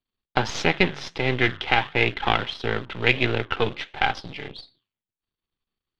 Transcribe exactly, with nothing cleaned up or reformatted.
A second standard Cafe car served regular coach passengers.